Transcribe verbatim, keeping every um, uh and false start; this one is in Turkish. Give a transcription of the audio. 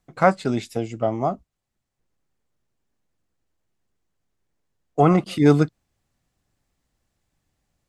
Kaç yıl iş tecrüben var? on iki yıllık